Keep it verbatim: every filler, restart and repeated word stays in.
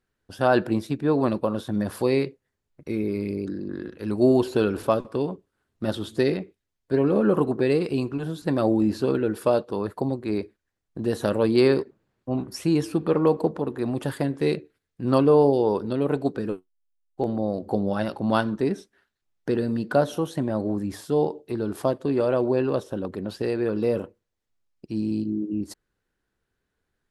O sea, al principio, bueno, cuando se me fue eh, el, el gusto, el olfato, me asusté, pero luego lo recuperé e incluso se me agudizó el olfato. Es como que desarrollé un... Sí, es súper loco porque mucha gente no lo, no lo recuperó como, como, a- como antes, pero en mi caso se me agudizó el olfato y ahora huelo hasta lo que no se debe oler. Y